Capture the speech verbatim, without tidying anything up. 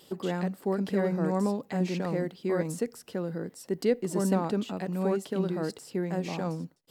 at four comparing normal and impaired hearing, six kilohertz. The dip is a symptom of noise-induced hearing as shown.